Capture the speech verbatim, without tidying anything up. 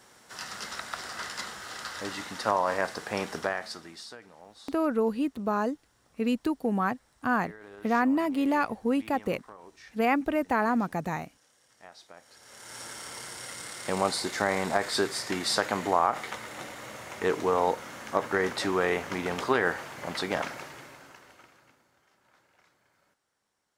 As you can tell, I have to paint the backs of these signals. Do Rohit Bal, Ritu Kumar ar Ranna Gila hui katet ramp re taram akadai. Aspect. And once the train exits the second block, it will upgrade to a medium clear once again.